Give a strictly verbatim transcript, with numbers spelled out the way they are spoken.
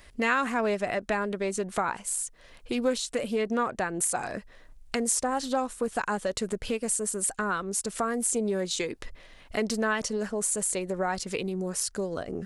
Now, however, at Bounderby's advice, he wished that he had not done so, and started off with the other to the Pegasus's Arms to find Seigneur Jupe, and deny to little Sissy the right of any more schooling.